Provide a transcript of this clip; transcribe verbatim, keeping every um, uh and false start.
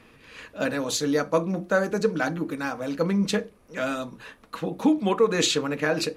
અને ઓસ્ટ્રેલિયા પગ મૂકતા હોય તો જેમ લાગ્યું કે ના વેલકમિંગ છે, ખૂબ મોટો દેશ છે મને ખ્યાલ છે,